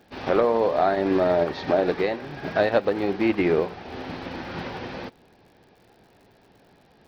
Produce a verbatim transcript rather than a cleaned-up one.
Hello, I'm uh, Ismail again. I have a new video